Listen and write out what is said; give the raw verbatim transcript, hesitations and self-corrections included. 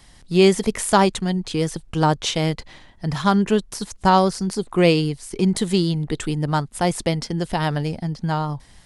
Years of excitement, years of bloodshed, and hundreds of thousands of graves intervened between the months I spent in the family and now.